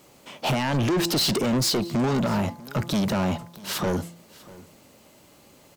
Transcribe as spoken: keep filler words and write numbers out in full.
Herren løfter sit ansigt mod dig og giver dig fred.